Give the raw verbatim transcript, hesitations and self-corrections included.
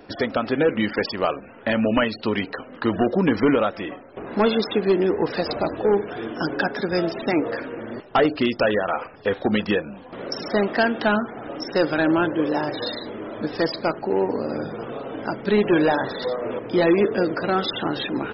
Cinquantenaire du festival, un moment historique que beaucoup ne veulent rater. Moi je suis venue au FESPACO en quatre-vingt-cinq. Aïké Tayara est comédienne. cinquante ans, c'est vraiment de l'âge. Le FESPACO euh, a pris de l'âge. Il y a eu un grand changement.